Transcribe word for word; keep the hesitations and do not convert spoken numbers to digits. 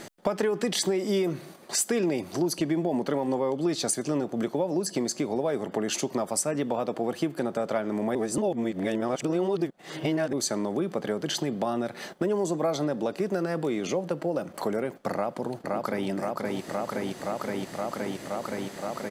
Патріотичний і стильний. Луцький бімбом отримав нове обличчя. Світлини опублікував луцький міський голова Ігор Поліщук на фасаді багатоповерхівки на Театральному майдані. І надився новий патріотичний банер. На ньому зображене блакитне небо і жовте поле. Кольори прапору України.